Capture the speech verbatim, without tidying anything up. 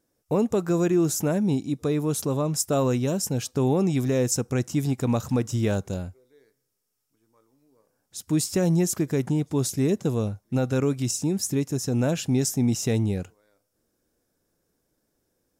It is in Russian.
Он поговорил с нами, и по его словам стало ясно, что он является противником Ахмадията. Спустя несколько дней после этого на дороге с ним встретился наш местный миссионер.